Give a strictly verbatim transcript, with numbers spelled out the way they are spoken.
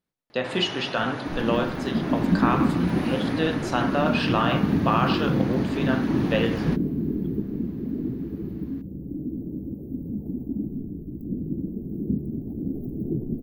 Der Fischbestand beläuft sich auf Karpfen, Hechte, Zander, Schleien, Barsche, Rotfedern und Welse.